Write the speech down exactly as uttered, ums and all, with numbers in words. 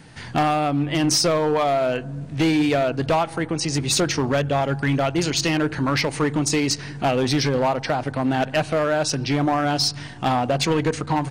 Um, and so uh, the uh, the dot frequencies, if you search for red dot or green dot, these are standard commercial frequencies. Uh, there's usually a lot of traffic on that. F R S and G M R S, uh, that's really good for conference